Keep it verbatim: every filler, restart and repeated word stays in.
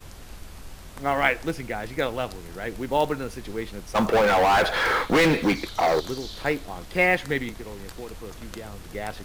All right, listen, guys, you got to level with me, right? We've all been in a situation at some point in our lives when we are a little tight on cash. Maybe you can only afford to put a few gallons of gas in